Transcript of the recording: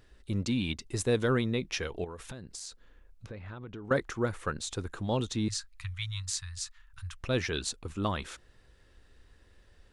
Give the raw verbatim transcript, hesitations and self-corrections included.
Indeed, is their very nature or offence. They have a direct reference to the commodities, conveniences, and pleasures of life.